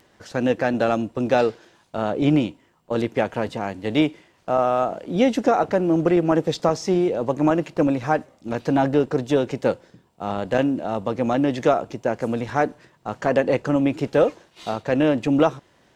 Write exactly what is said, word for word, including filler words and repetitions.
dilaksanakan dalam penggal uh, ini oleh pihak kerajaan. Jadi uh, ia juga akan memberi manifestasi uh, bagaimana kita melihat uh, tenaga kerja kita uh, dan uh, bagaimana juga kita akan melihat uh, keadaan ekonomi kita uh, kerana jumlah